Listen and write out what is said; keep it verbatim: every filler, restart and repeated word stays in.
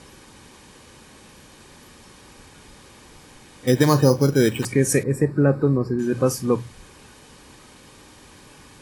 Es demasiado fuerte, de hecho. Es que ese, ese plato, no sé si sepas, lo